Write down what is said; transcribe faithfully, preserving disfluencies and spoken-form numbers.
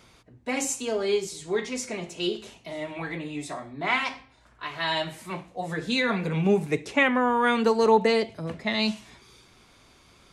The best deal is, is we're just gonna take and we're gonna use our mat. I have over here, I'm gonna move the camera around a little bit, okay?